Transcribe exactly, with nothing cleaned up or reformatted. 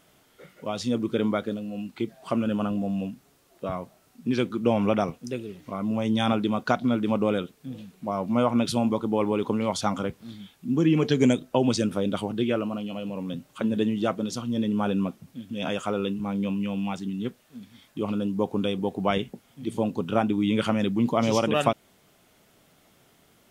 waaw Serigne Abdou Karim Mbacké nag moom képp xam na ne man ak moom moom waaw nit ak doomam la daal waaw mu may ñaanal di ma kàttanal di ma dooleel waaw may wax nag sama mbokki bool bool yi comme li ma wax sànq rek mbër yi ma tëgg nag aw ma seen fay ndax wax dëgg yàlla man ak ñoom ay morom lañ xañ na dañuy jàpp ne sax ñeneen ñi maa leen mag mais ay xale lañ maa ak ñoom ñoom maasi ñun ñëpp di wax ne nañ bokk ndey bokk bàyyi di fonk rendez-vous yi nga xamee ne buñ ko amee war a def